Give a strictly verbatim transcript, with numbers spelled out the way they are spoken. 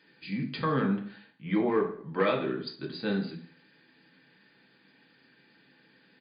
You turned your brothers, the descendants of